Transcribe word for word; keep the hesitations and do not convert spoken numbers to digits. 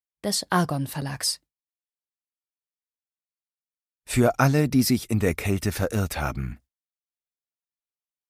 des Argon Verlags. Für alle, die sich in der Kälte verirrt haben.